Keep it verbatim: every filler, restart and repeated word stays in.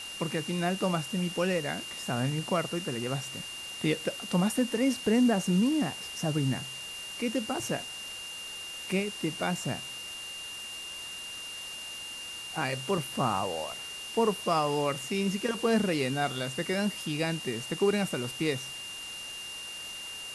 Porque al final tomaste mi polera, que estaba en mi cuarto, y te la llevaste. Te, te, tomaste tres prendas mías, Sabrina. ¿Qué te pasa? ¿Qué te pasa? Ay, por favor. Por favor. Sí, ni siquiera puedes rellenarlas. Te quedan gigantes. Te cubren hasta los pies.